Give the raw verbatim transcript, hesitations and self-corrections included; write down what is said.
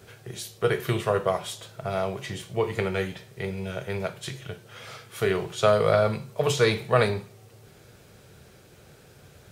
It's, but it feels robust, uh, which is what you're going to need in uh, in that particular field. So um, obviously running